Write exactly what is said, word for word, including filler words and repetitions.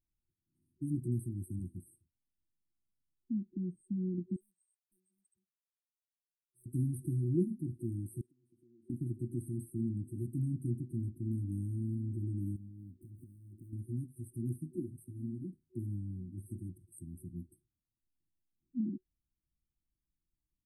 ¿Cuándo comienzan los enojes? Tenemos que vivir porque se de que estamos teniendo que yo tenía un tiempo que me pone bien, yo le veía que se estaba súper excelente, pero yo sé que se me hace bonito.